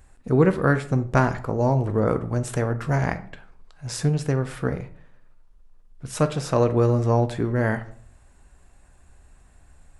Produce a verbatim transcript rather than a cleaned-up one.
It would have urged them back along the road whence they were dragged, as soon as they were free. But such a solid will is all too rare.